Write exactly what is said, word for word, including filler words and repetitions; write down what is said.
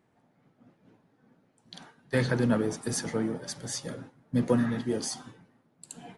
Deja de una vez ese rollo espacial, me pone nervioso.